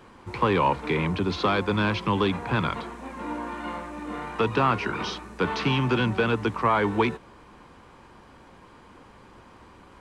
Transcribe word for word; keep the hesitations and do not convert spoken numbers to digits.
playoff game to decide the National League pennant. The Dodgers, the team that invented the cry, "Wait."